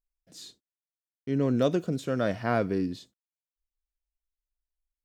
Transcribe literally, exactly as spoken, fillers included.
You know, another concern I have is